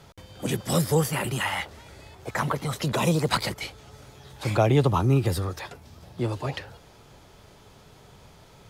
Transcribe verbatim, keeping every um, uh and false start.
मुझे बहुत जोर से आइडिया है। एक काम करते हैं, उसकी गाड़ी लेके भाग चलते हैं। तो गाड़ी है तो भागने की क्या जरूरत है? You have a point.